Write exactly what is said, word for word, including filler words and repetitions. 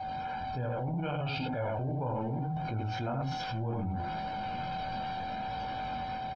der ungarischen Eroberung gepflanzt wurden.